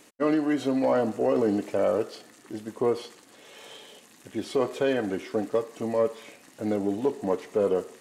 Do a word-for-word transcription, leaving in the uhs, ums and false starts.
The only reason why I'm boiling the carrots is because if you saute them, they shrink up too much and they will look much better